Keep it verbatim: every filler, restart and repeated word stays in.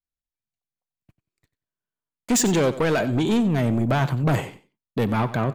Kissinger quay lại Mỹ ngày mười ba tháng bảy để báo cáo